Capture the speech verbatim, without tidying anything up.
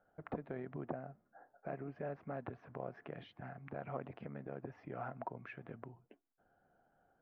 ابتدایی بودم و روزی از مدرسه بازگشتم در حالی که مداد سیاهم گم شده بود.